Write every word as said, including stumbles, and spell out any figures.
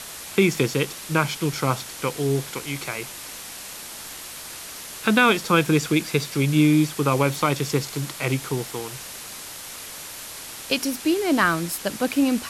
please visit national trust dot org dot U K. And now it's time for this week's history news with our website assistant Eddie Cawthorne. It has been announced that Buckingham